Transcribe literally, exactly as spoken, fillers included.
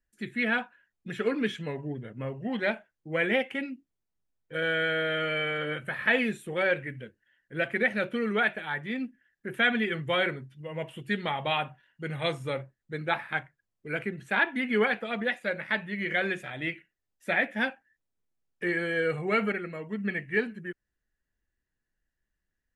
فيها مش هقول مش موجوده، موجوده ولكن آه، في حيز صغير جدا. لكن احنا طول الوقت قاعدين في فاميلي انفايرمنت، مبسوطين مع بعض، بنهزر بنضحك. ولكن ساعات بيجي وقت اه بيحصل ان حد يجي يغلس عليك، ساعتها هوافر اللي موجود من الجلد